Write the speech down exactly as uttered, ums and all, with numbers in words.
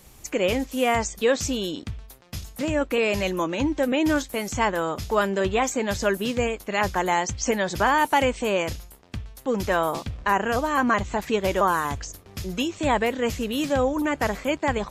creencias. Yo sí creo que en el momento menos pensado, cuando ya se nos olvide, trácalas, se nos va a aparecer. Punto. Arroba a Marza Figueroax. Dice haber recibido una tarjeta de